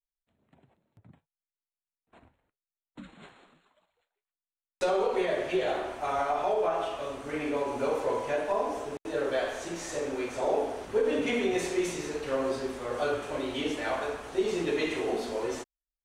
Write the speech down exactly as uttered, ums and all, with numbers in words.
So what we have here are a whole bunch of green and golden bellfrog tadpoles. They're about six, seven weeks old. We've been keeping this species at Taronga Zoo for over twenty years now, but these individuals, or these